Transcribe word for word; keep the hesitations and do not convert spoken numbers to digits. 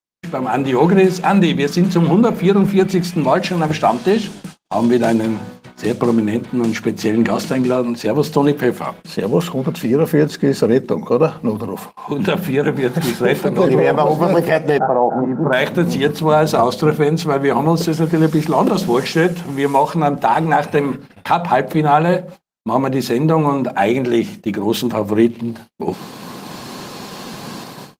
beim Andi Ogris. Andi, wir sind zum hundertvierundvierzigsten Mal schon am Stammtisch, haben wieder einen sehr prominenten und speziellen Gast eingeladen. Servus, Toni Pfeffer. Servus, hundertvierundvierzig ist Rettung, oder? Notruf. hundertvierundvierzig ist Rettung. Die werden wir hoffentlich nicht brauchen. Ich bräuchte es jetzt mal als Austria-Fans, weil wir haben uns das natürlich ein bisschen anders vorgestellt. Wir machen am Tag nach dem Cup-Halbfinale, machen wir die Sendung und eigentlich die großen Favoriten. Oh.